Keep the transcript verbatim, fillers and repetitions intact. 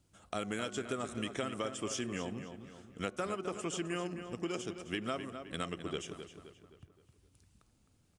על מנת שתן לך מכאן ועד שלושים יום, ונתן לה בתוך שלושים יום מקודשת, ואם לאו אינה מקודשת.